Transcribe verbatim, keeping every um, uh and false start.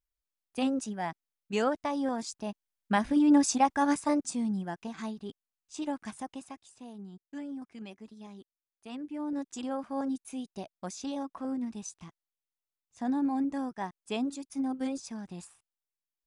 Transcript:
禅師は、病態をして、真冬の白川山中に分け入り、白笠家先生に運よく巡り合い、禅病の治療法について教えを請うのでした。その問答が禅術の文章です。